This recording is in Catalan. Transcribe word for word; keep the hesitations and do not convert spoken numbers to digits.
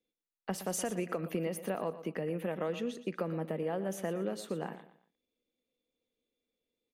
Es fa servir com finestra òptica d'infrarojos i com material de cèl·lula solar.